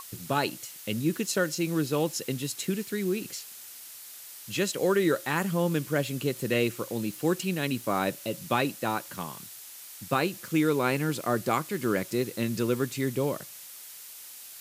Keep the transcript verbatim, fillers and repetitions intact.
Bite, and you could start seeing results in just two to three weeks. Just order your at-home impression kit today for only fourteen ninety-five at Byte dot com. Byte clear liners are doctor-directed and delivered to your door.